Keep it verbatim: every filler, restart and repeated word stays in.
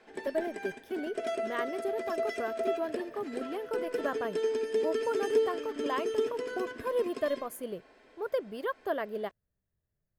ଯେତେବେଳେ ଦେଖିଲି ମ୍ୟାନେଜର ତାଙ୍କ ପ୍ରତିଦ୍ୱନ୍ଦ୍ୱୀଙ୍କ ମୂଲ୍ୟାଙ୍କ ଦେଖିବା ପାଇଁ ଗୋପନରେ ତାଙ୍କ କ୍ଲାଏଣ୍ଟଙ୍କ କୋଠରୀ ଭିତରେ ପଶିଲେ, ମୋତେ ବିରକ୍ତ ଲାଗିଲା।